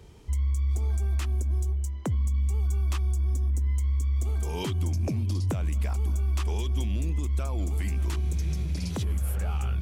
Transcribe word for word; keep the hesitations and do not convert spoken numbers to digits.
Todo mundo tá ligado, todo mundo tá ouvindo. D J Fran.